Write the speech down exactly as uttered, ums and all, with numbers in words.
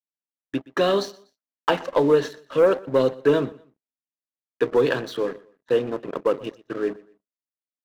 Because I've always heard about them, the boy answered, saying nothing about his dream.